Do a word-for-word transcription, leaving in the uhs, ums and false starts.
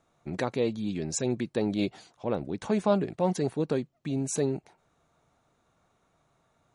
嚴格嘅二元性別定義可能會推翻聯邦政府對變性